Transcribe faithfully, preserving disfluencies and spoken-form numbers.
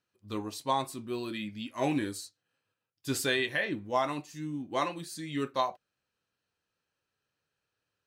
the responsibility, the onus to say, hey, why don't you, why don't we see your thought